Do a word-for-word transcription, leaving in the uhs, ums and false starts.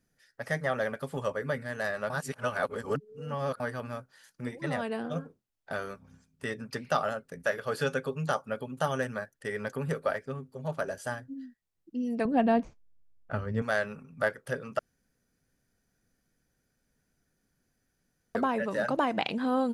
Nó khác nhau là nó có phù hợp với mình hay là nó quá gì nó hảo của uống nó hay không thôi. Nghĩ Đúng cái nào rồi đó. tốt. Ừ. Thì chứng tỏ là tại tại hồi xưa tôi cũng tập nó cũng to lên mà thì nó cũng hiệu quả, cũng, cũng không phải là sai. Ừ, đúng rồi đó. Ừ, nhưng mà bà th Có kiểu bài đơn vựng, giản. có bài bản hơn.